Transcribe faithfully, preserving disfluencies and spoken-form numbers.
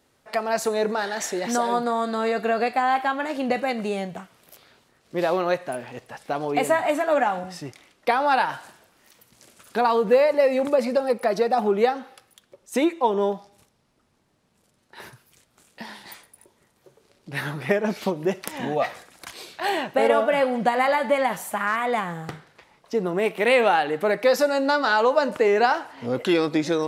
cámaras son hermanas, ya No, saben. no, no, yo creo que cada cámara es independiente. Mira, bueno, esta, esta está muy bien. ¿Esa, esa lo grabo? Sí. Cámara, ¿Claudette le dio un besito en el cachete a Julián? ¿Sí o no? Tengo que responder. Uah. Pero, pero pregúntale a las de la sala. Che, no me cree, vale. Pero es que eso no es nada malo, Pantera. No, es que yo no estoy diciendo